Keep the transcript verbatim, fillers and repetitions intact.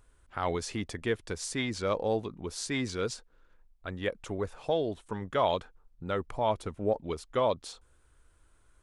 How was he to give to Caesar all that was Caesar's, and yet to withhold from God no part of what was God's?